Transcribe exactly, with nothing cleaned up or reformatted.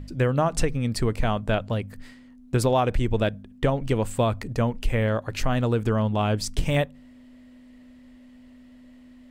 They're not taking into account that, like, there's a lot of people that don't give a fuck, don't care, are trying to live their own lives, can't